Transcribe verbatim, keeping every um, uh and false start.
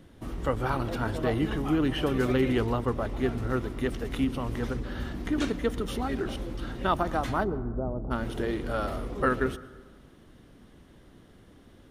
For Valentine's Day, you can really show your lady a lover by giving her the gift that keeps on giving. Give her the gift of sliders. Now, if I got my lady Valentine's Day uh, burgers,